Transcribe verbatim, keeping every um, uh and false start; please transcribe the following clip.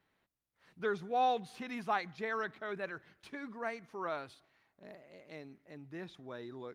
There's walled cities like Jericho that are too great for us. And, and this way, look,